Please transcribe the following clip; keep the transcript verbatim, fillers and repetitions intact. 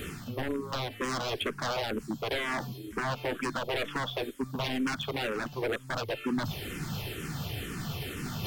non per cercare altri, però dopo che dopo la forza di tutti i nazionali, anche della storia da prima